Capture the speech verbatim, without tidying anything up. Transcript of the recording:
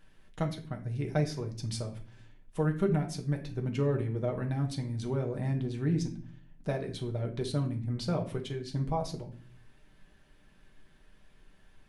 Consequently, he isolates himself, for he could not submit to the majority without renouncing his will and his reason, that is, without disowning himself, which is impossible.